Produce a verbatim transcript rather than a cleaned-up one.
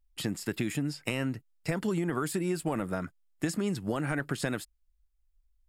institutions, and Temple University is one of them. This means one hundred percent of